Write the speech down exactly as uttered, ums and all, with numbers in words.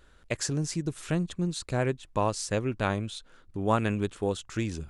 Excellency, the Frenchman's carriage passed several times, the one in which was treason.